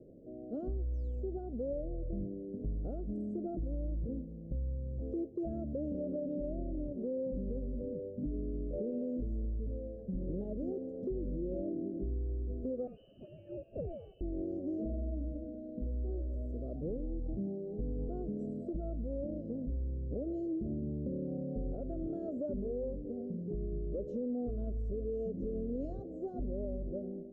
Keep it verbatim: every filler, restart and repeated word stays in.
Ах, свобода, ах, свобода, ты пятое время года, ты листик на ветке ел, ты вообще не делал. Ах, свобода, ах, свобода, у меня одна забота, почему на свете нет завода.